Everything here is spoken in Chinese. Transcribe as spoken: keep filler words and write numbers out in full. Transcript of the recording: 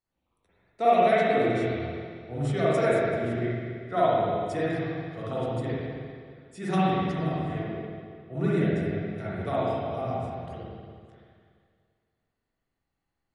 到了该这个位置，我们需要再次低推，绕过尖塔和高通建筑，机舱里充满黑雾，我们的眼睛感觉到了好大的疼痛。